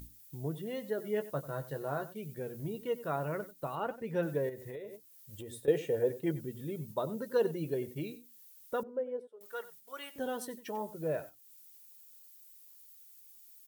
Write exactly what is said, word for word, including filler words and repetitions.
मुझे जब यह पता चला कि गर्मी के कारण तार पिघल गए थे, जिससे शहर की बिजली बंद कर दी गई थी, तब मैं यह सुनकर बुरी तरह से चौंक गया।